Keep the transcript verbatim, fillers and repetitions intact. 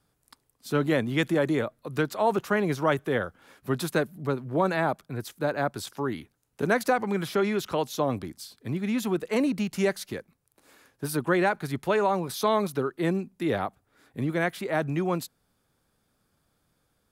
So again, you get the idea. That's all the training is right there for just that one app, and it's, that app is free. The next app I'm going to show you is called Songbeats, and you can use it with any D T X kit. This is a great app because you play along with songs that are in the app, and you can actually add new ones